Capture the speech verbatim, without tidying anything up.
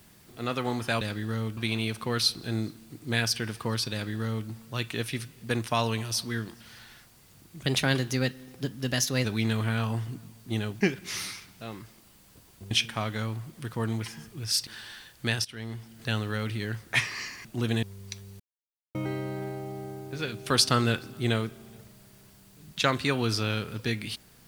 Another one without Abbey Road, Beanie, of course, and mastered, of course, at Abbey Road. Like, if you've been following us, we've been trying to do it the, the best way that we know how, you know, um, in Chicago, recording with, with Steve, mastering down the road here, living in. This is the first time that, you know, John Peel was a, a big